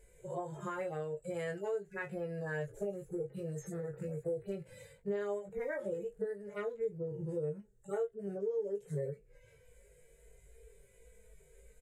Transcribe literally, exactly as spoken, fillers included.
Ohio, and that was back in uh, twenty fourteen, the summer of twenty fourteen. Now, apparently, there's an algae bloom out in the middle of Lake Erie.